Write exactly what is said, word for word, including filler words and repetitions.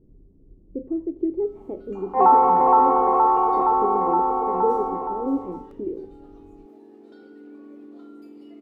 The prosecutors had indicated that they would be found and killed.